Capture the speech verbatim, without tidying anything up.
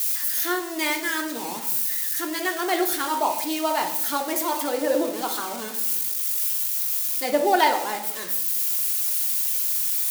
คำแนะนำเนาะคำแนะนำว่าทำไมลูกค้ามาบอกพี่ว่าแบบเขาไม่ชอบเธอเธอไปพูดกับเขาฮะไหนจะพูดอะไรบอกไปอ่ะ